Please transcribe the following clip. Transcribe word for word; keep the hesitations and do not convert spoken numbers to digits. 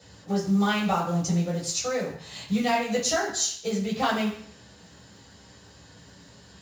was mind-boggling to me, but it's true. Uniting the church is becoming